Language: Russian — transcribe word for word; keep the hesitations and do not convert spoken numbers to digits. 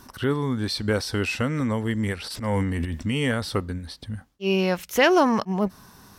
Открыл для себя совершенно новый мир с новыми людьми и особенностями. И в целом мы